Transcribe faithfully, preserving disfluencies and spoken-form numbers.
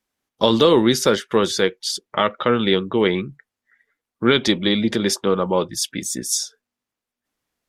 Although research projects are currently ongoing, relatively little is known about this species.